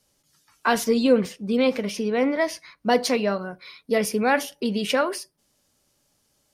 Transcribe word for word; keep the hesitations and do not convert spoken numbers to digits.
Els dilluns, dimecres i divendres vaig a ioga i els dimarts i dijous